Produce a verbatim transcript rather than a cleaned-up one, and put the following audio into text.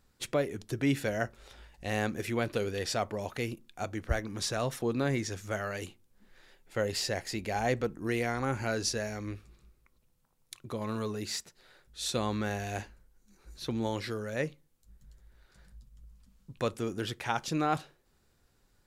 But to be fair, um, if you went out with ASAP Rocky, I'd be pregnant myself, wouldn't I? He's a very, very sexy guy. But Rihanna has um, gone and released some uh, some lingerie. But the, there's a catch in that.